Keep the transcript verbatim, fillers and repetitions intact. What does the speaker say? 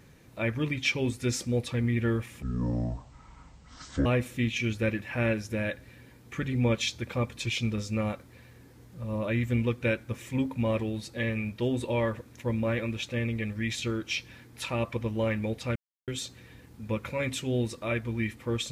I really chose this multimeter for five features that it has that pretty much the competition does not. Uh, I even looked at the Fluke models, and those are, from my understanding and research, top of the line multimeters. But Klein Tools, I believe personally,